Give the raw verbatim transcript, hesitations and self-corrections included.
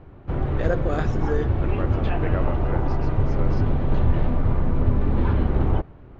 Era quartos, é. Era quartos, a gente pegava atrás se passasse.